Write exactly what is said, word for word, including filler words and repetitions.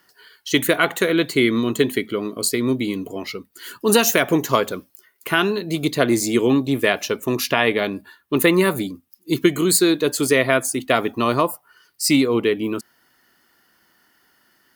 steht für aktuelle Themen und Entwicklungen aus der Immobilienbranche. Unser Schwerpunkt heute: Kann Digitalisierung die Wertschöpfung steigern? Und wenn ja, wie? Ich begrüße dazu sehr herzlich David Neuhoff, C E O der Linus.